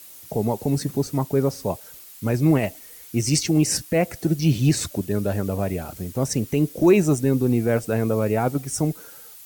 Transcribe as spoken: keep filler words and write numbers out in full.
como, como se fosse uma coisa só. Mas não é. Existe um espectro de risco dentro da renda variável. Então, assim, tem coisas dentro do universo da renda variável que são